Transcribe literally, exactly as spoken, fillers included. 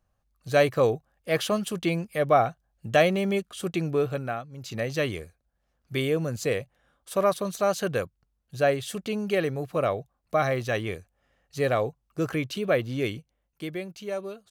जायखौ action shooting एबा dynamic शूटिंबो होनना मिन्थिनाय जायो, बेयो मोनसे सरासनस्रा सोदोब जाय शूटिं गेलेमुफोराव बाहाय जायो जेराव गोख्रैथि बायदियै गेबेंथियाबो